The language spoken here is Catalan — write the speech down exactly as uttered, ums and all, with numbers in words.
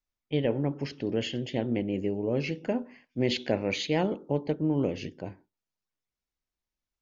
Era una postura essencialment ideològica més que racial o tecnològica.